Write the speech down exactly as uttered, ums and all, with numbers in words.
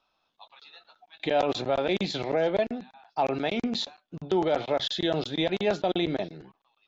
Que els vedells reben almenys dues racions diàries d'aliment.